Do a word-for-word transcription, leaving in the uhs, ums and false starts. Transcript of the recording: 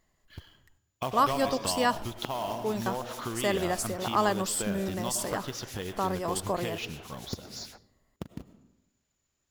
lahjoituksia, kuinka selvitä siellä alennusmyynneissä ja tarjouskorjeissä.